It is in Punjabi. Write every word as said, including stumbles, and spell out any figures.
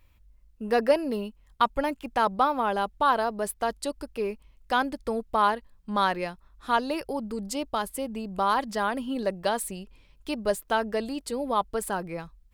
ਗਗਨ ਨੇ ਆਪਣਾ ਕਿਤਾਬਾਂ ਵਾਲਾ ਭਾਰਾ ਬਸਤਾ ਚੁੱਕ ਕੇ ਕੰਧ ਤੋਂ ਪਾਰ ਮਾਰਿਆ ਹਾਲੇ ਉਹ ਦੂਜੇ ਪਾਸੇ ਦੀ ਬਾਹਰ ਜਾਣ ਹੀ ਲੱਗਾ ਸੀ ਕੀ ਬਸਤਾ ਗਲੀ ਚੋਂ ਵਾਪਸ ਆ ਗਿਆ.